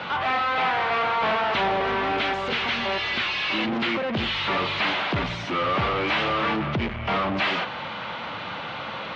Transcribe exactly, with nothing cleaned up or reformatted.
Sayang kita